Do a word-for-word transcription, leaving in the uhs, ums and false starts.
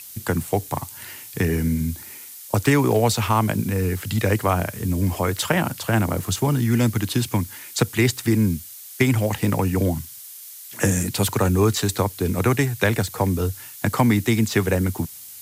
gør den frugtbar. Øhm, og derudover så har man, øh, fordi der ikke var nogen høje træer, træerne var forsvundet i Jylland på det tidspunkt, så blæste vinden benhårdt hen over jorden. Øh, så skulle der noget til at stoppe den, og det var det, Dalgas kom med. Han kom med ideen til, hvordan man kunne